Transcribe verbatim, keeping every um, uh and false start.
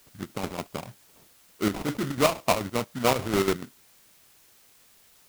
de temps en temps. Euh, ce que bizarre, par exemple, moi, je,